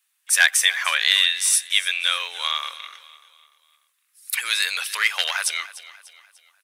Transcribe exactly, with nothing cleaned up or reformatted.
exact same how it is, even though um, who was it in the three hole hasn't